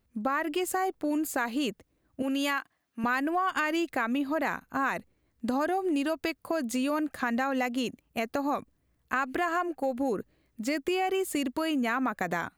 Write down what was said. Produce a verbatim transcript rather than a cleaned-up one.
ᱵᱟᱨᱜᱮᱥᱟᱭ ᱯᱩᱱ ᱥᱟᱹᱦᱤᱛ ᱩᱱᱤᱭᱟᱜ ᱢᱟᱱᱚᱣᱟ ᱟᱹᱨᱤ ᱠᱟᱹᱢᱤᱦᱚᱨᱟ ᱟᱨ ᱫᱷᱚᱨᱚᱢ ᱱᱤᱨᱚᱯᱮᱠᱠᱷᱚ ᱡᱤᱭᱚᱱ ᱠᱷᱟᱸᱰᱟᱣ ᱞᱟᱹᱜᱤᱫ ᱮᱛᱚᱦᱚᱵ ᱟᱵᱨᱟᱦᱟᱢ ᱠᱳᱵᱷᱩᱨ ᱡᱟᱹᱛᱤᱭᱟᱹᱨᱤ ᱥᱤᱨᱯᱟᱹᱭ ᱧᱟᱢ ᱟᱠᱟᱫᱟ ᱾